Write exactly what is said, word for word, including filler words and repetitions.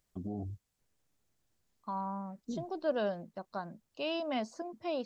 하고, 아, 친구들은 약간 게임의 승패에